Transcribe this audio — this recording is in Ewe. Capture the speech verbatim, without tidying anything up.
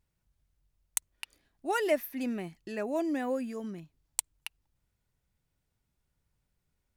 Wole fli me le wo nɔewo yome.